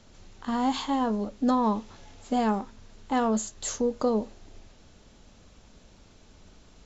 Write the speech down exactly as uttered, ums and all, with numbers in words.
I have nowhere else to go.